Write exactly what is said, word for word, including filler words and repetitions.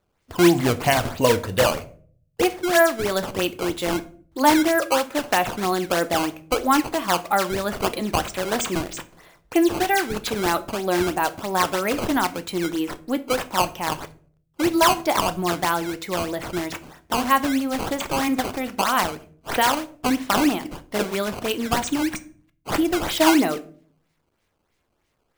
Prove your cash flow today. If you're a real estate agent, lender, or professional in Burbank but wants to help our real estate investor listeners, consider reaching out to learn about collaboration opportunities with this podcast. We'd love to add more value to our listeners by having you assist our investors buy, sell, and finance their real estate investments. See the show notes.